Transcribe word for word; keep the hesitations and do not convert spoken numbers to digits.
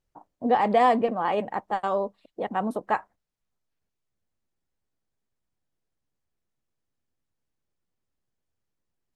Nggak ada game lain atau yang kamu suka?